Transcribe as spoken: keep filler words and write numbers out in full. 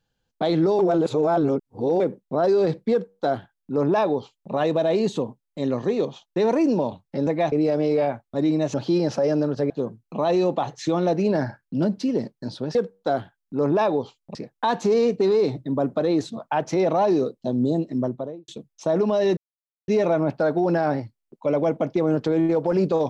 País Lobo, Val de Sogal, Radio Despierta, Los Lagos, Radio Paraíso, en Los Ríos, T V Ritmo, en la casa, querida amiga María Ignacia Higgins, allá donde nuestra querida Radio Pasión Latina, no en Chile, en Suecia, Los Lagos, H E T V en Valparaíso, H E Radio también en Valparaíso, Salud Madre Tierra, nuestra cuna, con la cual partimos nuestro querido Polito,